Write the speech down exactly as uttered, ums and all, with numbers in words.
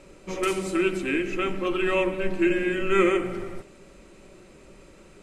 Святейшем Патриархе Кирилле,